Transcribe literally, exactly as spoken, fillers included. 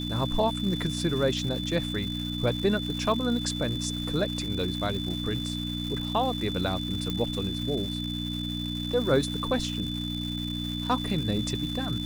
Now, apart from the consideration that Geoffrey, who had been at the trouble and expense of collecting those valuable prints, would hardly have allowed them to rot on his walls, there arose the question, how came they to be damned?